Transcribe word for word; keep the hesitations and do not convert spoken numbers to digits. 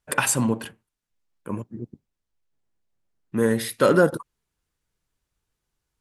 احسن مطرب كمطرب. ماشي، تقدر تقول.